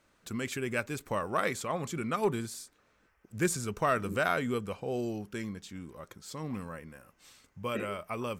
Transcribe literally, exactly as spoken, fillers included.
to make sure they got this part right. So I want you to know this. This is a part of the value of the whole thing that you are consuming right now. But uh, I love